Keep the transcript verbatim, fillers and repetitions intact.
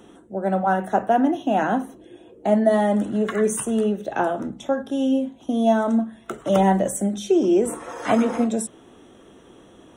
We're gonna wanna cut them in half. And then you've received um, turkey, ham, and some cheese. And you can just